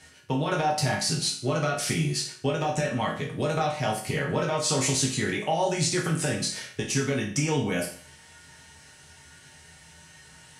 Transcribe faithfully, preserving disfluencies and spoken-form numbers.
But what about taxes? What about fees? What about that market? What about healthcare? What about Social Security? All these different things that you're going to deal with